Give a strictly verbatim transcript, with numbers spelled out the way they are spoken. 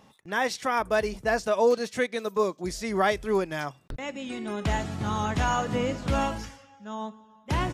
Nice try, buddy. That's the oldest trick in the book. We see right through it now. Baby, you know that's not how this works. No, that's